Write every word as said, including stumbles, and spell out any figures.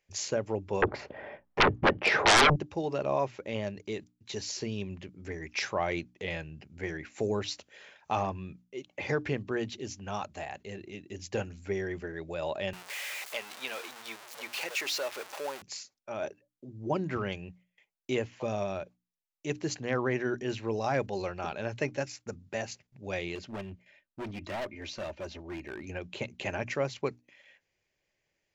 several books that, that tried to pull that off, and it just seemed very trite and very forced. Um, it, Hairpin Bridge is not that. It, it it's done very, very well, and and you know you you catch yourself at points uh, wondering if uh, if this narrator is reliable or not. And I think that's the best way, is when when you doubt yourself as a reader. You know, can can I trust what